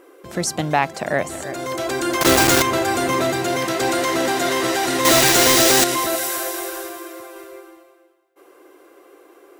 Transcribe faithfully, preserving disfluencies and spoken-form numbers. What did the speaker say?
for Spin Back to Earth.